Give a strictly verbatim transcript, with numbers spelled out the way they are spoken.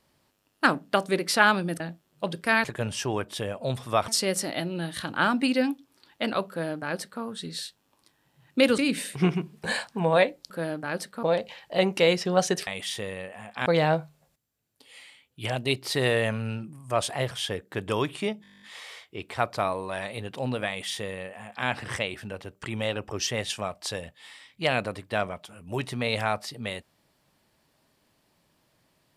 Nou, dat wil ik samen met uh, op de kaart een soort uh, onverwacht zetten en uh, gaan aanbieden. En ook uh, buitencosis. Middels. Mooi. Ook uh, buitencosis. Mooi. En Kees, hoe was dit is, uh, voor jou? Ja, dit uh, was eigenlijk een cadeautje. Ik had al uh, in het onderwijs uh, aangegeven dat het primaire proces wat, uh, ja, dat ik daar wat moeite mee had met